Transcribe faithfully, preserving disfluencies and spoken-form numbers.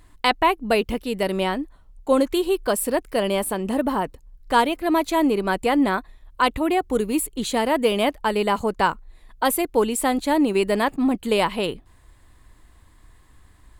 APEC बैठकीदरम्यान कोणतीही कसरत करण्यासंदर्भात कार्यक्रमाच्या निर्मात्यांना आठवड्यापूर्वीच इशारा देण्यात आलेला होता, असे पोलिसांच्या निवेदनात म्हटले आहे.